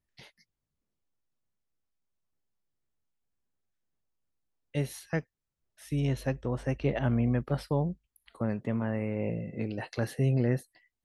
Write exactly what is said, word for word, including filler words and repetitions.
Exacto, sí, exacto. O sea que a mí me pasó con el tema de eh, las clases de inglés.